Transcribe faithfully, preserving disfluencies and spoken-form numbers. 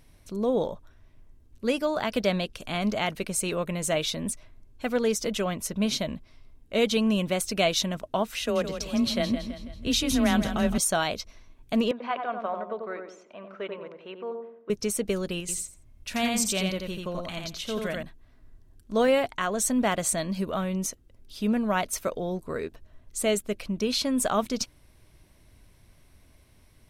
law. Legal, academic and advocacy organisations have released a joint submission urging the investigation of offshore detention, detention, issues around oversight and the impact on vulnerable groups, including with people with disabilities, transgender people and children. Lawyer Alison Batterson, who owns Human Rights for All Group, says the conditions of detention